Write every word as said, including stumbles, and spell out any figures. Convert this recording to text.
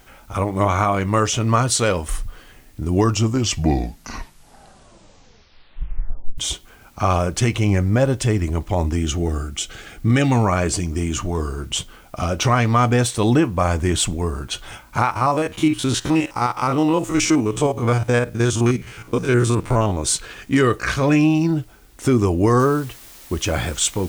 I don't know how immersing myself in the words of this book, uh, taking and meditating upon these words, memorizing these words, uh, trying my best to live by these words. How, how that keeps us clean, I, I don't know for sure. We'll talk about that this week, but there's a promise. You're clean through the word which I have spoken.